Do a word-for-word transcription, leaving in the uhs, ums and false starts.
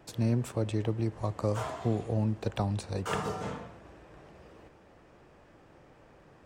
It was named for J W Parker, who owned the town site.